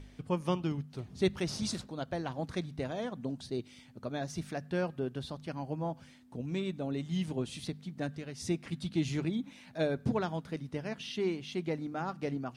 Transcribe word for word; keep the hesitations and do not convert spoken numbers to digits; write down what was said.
L'épreuve vingt-deux août. C'est précis, c'est ce qu'on appelle la rentrée littéraire, donc c'est quand même assez flatteur de, de sortir un roman qu'on met dans les livres susceptibles d'intéresser critiques et jury euh, pour la rentrée littéraire chez, chez Gallimard, Gallimard